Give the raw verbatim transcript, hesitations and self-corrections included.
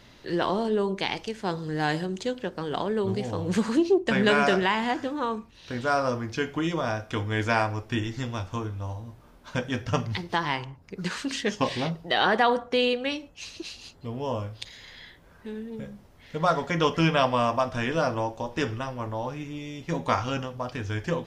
lỗ luôn cả cái phần lời hôm trước rồi còn lỗ luôn Đúng cái rồi. phần vốn tùm Thành lum ra tùm la hết đúng không? thành ra là mình chơi quỹ mà kiểu người già một tí nhưng mà thôi nó yên tâm. An toàn. Đúng rồi. Sợ lắm. Đỡ đau tim ấy. Đúng rồi. Ừ. Thế bạn có kênh đầu tư nào mà bạn thấy là nó có tiềm năng và nó hi- hiệu quả hơn không? Bạn có thể giới thiệu